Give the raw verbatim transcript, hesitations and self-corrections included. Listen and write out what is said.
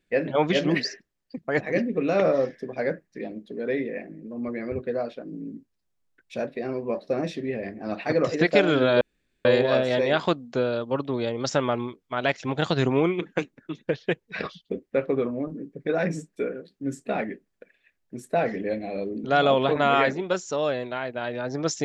يا ابني هو مفيش يا ابني فلوس الحاجات الحاجات دي. دي كلها بتبقى حاجات يعني تجارية، يعني ان هم بيعملوا كده عشان مش عارف ايه. انا ما بقتنعش بيها يعني. انا الحاجة طب الوحيدة تفتكر فعلا اللي هو يعني شايف. اخد برضو يعني مثلا مع الم- مع الاكل ممكن اخد هرمون؟ تاخد هرمون؟ انت كده عايز ت- مستعجل، مستعجل يعني على ال- لا لا على والله الفورمة احنا جامد. عايزين بس اه يعني عادي عادي عايزين بس